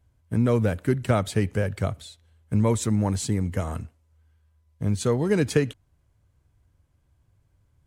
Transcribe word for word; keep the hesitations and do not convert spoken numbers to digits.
And know that good cops hate bad cops. And most of them want to see them gone. And so we're going to take